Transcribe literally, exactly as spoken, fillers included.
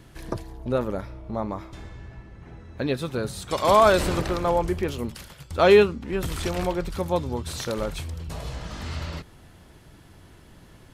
Dobra, mama. A nie, co to jest? Sko o, jestem dopiero na łąbie pierwszym. A je Jezus, ja mu mogę tylko w odbłok strzelać.